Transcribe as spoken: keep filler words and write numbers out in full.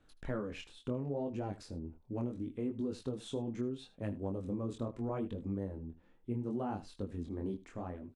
perished Stonewall Jackson, one of the ablest of soldiers and one of the most upright of men, in the last of his many triumphs.